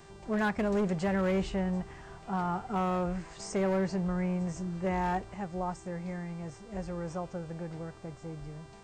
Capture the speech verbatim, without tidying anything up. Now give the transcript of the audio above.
We're not going to leave a generation uh, of sailors and Marines that have lost their hearing as, as a result of the good work that they do.